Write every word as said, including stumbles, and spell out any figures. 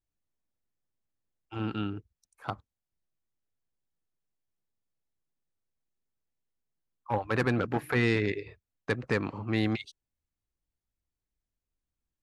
อืมๆครับอ๋อไม่ได้เป็นแบบบุฟเฟต์เต็มๆอ๋อมีมี